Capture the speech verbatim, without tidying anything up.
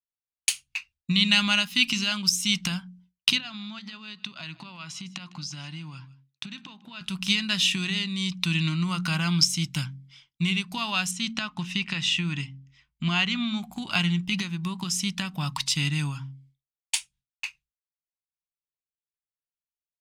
Nina marafiki zangu sita, kila mmoja wetu alikuwa wa sita kuzaliwa. Tulipokuwa tukienda shuleni tulinunua kalamu sita. Nilikuwa wa sita kufika shule. Mwalimu mkuu alinipiga viboko sita kwa kuchelewa.